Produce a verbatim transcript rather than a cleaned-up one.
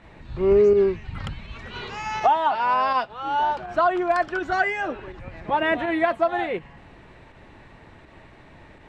Boo. Oh! Ah. Saw you, Andrew, saw you! Come on, Andrew, you got somebody!